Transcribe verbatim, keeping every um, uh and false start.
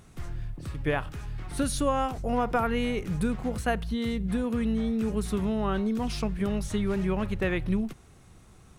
Super. Ce soir, on va parler de course à pied, de running. Nous recevons un immense champion, c'est Yoann Durand qui est avec nous.